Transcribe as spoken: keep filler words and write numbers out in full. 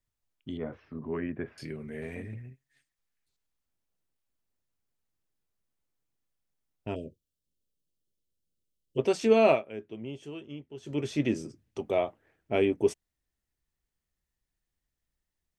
いや、すごいですよね。はい。私は、えっと、ミッションインポッシブルシリーズとか、ああいうこう